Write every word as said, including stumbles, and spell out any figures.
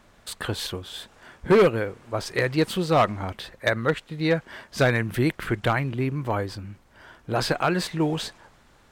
Christus. Höre, was er dir zu sagen hat. Er möchte dir seinen Weg für dein Leben weisen. Lasse alles los,